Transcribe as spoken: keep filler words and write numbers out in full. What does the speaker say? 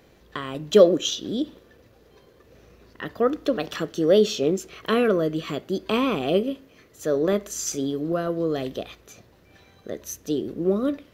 uh, Joshi. According to my calculations, I already had the egg. So let's see, what will I get? Let's do one,